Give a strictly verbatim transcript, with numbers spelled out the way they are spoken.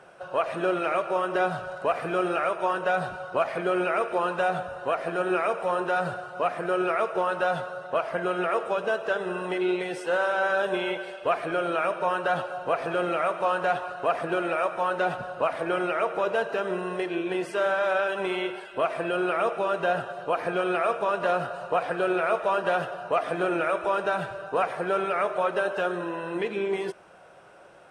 واحلل عقدة واحلل عقدة واحلل عقدة واحلل عقدة واحلل عقدة واحلل عقدة من لساني واحلل عقدة واحلل عقدة واحلل عقدة واحلل عقدة من لساني واحلل عقدة واحلل عقدة واحلل عقدة واحلل عقدة واحلل عقدة من لساني.